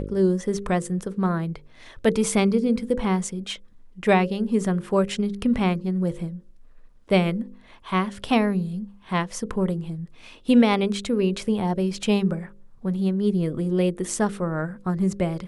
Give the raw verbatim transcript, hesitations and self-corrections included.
lose his presence of mind, but descended into the passage, dragging his unfortunate companion with him. Then, half carrying, half supporting him, he managed to reach the abbé's chamber, when he immediately laid the sufferer on his bed.